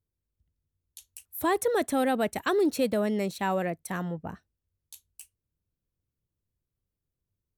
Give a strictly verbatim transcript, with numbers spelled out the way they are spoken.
Fatima Taura ba ta amince da wannan shawarar tamu ba.